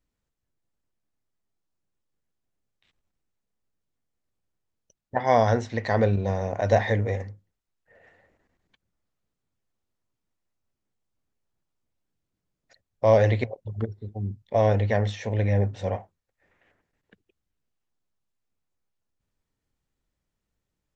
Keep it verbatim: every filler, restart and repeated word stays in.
صراحة هانز فليك عمل آه، أداء حلو يعني. اه انريكي. اه انريكي عمل شغل جامد بصراحة.